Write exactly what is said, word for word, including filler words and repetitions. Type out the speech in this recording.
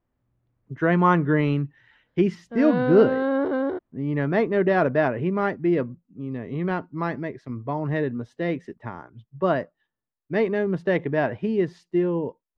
Draymond Green, he's still uh... good. You know, make no doubt about it. He might be a, you know, he might might make some boneheaded mistakes at times, but make no mistake about it, he is still